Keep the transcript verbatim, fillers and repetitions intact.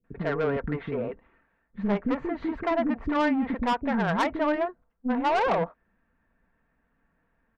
which I really appreciate. She's like, this is, she's got a good story, you should talk to her. Hi, Julia. Well, hello.